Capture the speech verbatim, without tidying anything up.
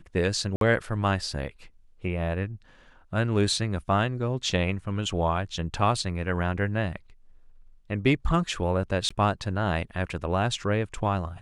this and wear it for my sake," he added, unloosing a fine gold chain from his watch and tossing it around her neck. "And be punctual at that spot tonight after the last ray of twilight.